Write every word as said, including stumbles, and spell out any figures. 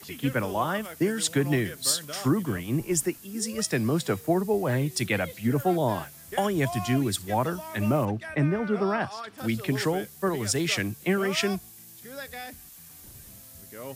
To keep it alive, there's good news. TruGreen is the easiest and most affordable way to get a beautiful lawn. All you have to do is water and mow, and they'll do the rest. Weed control, fertilization, aeration. Screw that guy.